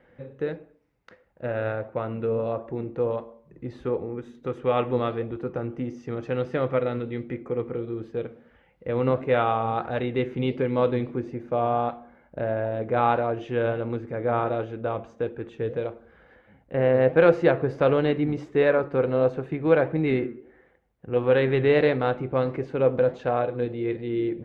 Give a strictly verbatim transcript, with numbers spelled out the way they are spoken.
eh, quando appunto il suo, questo suo album ha venduto tantissimo, cioè non stiamo parlando di un piccolo producer, è uno che ha, ha ridefinito il modo in cui si fa eh, garage, la musica garage, dubstep eccetera. Eh, però sì, ha questo alone di mistero attorno alla sua figura, quindi lo vorrei vedere, ma tipo anche solo abbracciarlo e dirgli